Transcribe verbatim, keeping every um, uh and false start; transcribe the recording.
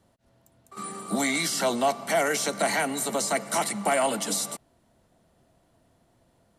We shall not perish at the hands of a psychotic biologist.